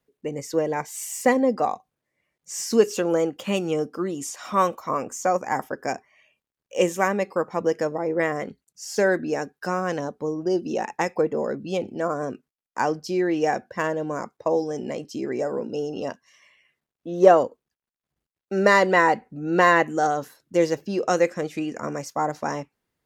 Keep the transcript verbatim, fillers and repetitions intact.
Venezuela, Senegal, Switzerland, Kenya, Greece, Hong Kong, South Africa, Islamic Republic of Iran, Serbia, Ghana, Bolivia, Ecuador, Vietnam, Algeria, Panama, Poland, Nigeria, Romania. Yo, mad, mad, mad love. There's a few other countries on my Spotify